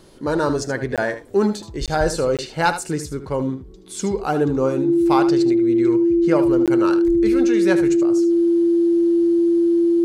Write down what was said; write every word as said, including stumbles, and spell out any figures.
Mein Name ist Nakidai und ich heiße euch herzlichst willkommen zu einem neuen Fahrtechnik-Video hier auf meinem Kanal. Ich wünsche euch sehr viel Spaß.